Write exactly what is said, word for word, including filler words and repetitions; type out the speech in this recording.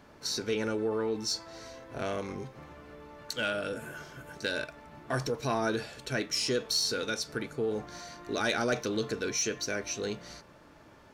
Savannah worlds, um, uh, the arthropod type ships, so that's pretty cool. I, I like the look of those ships, actually.